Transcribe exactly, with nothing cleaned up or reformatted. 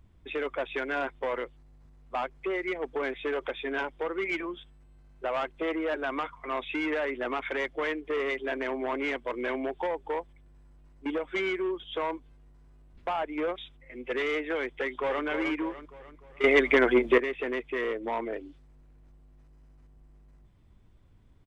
ser ocasionadas por bacterias o pueden ser ocasionadas por virus. La bacteria, la más conocida y la más frecuente, es la neumonía por neumococo, y los virus son varios, entre ellos está el coronavirus, que es el que nos interesa en este momento.